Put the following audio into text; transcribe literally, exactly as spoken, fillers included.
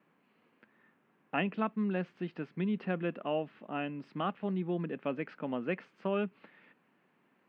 Einklappen lässt sich das Mini-Tablet auf ein Smartphone-Niveau mit etwa sechs Komma sechs Zoll.